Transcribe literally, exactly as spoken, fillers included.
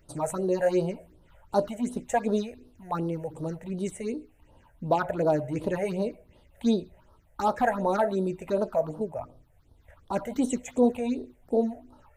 आश्वासन ले रहे हैं। अतिथि शिक्षक भी माननीय मुख्यमंत्री जी से बाट लगाए देख रहे हैं कि आखिर हमारा नियमितीकरण कब होगा। अतिथि शिक्षकों के को